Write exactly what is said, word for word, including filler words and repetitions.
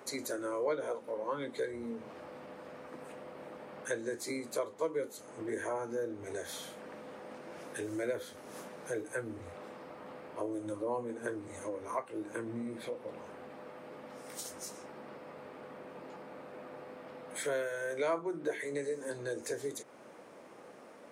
التي تناولها القرآن الكريم التي ترتبط بهذا الملف الملف الأمني أو النظام الأمني أو العقل الأمني في القرآن. فلا بد حينئذ أن نلتفت